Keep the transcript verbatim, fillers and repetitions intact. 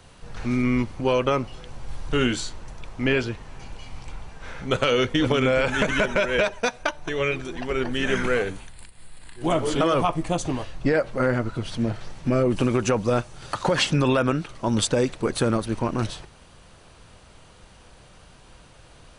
Mm, well done. Whose? Maisie. No, he wanted uh, medium rare. He wanted he wanted medium rare. Well, so you're a happy customer? Yep, very happy customer. Mo, we've done a good job there. I questioned the lemon on the steak, but it turned out to be quite nice.